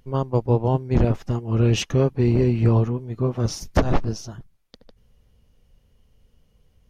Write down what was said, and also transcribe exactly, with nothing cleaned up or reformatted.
من با بابام میرفتم آرایشگاه، به یه یارو میگفت از ته بزن.